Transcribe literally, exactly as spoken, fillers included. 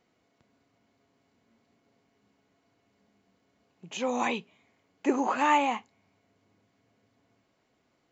джой ты глухая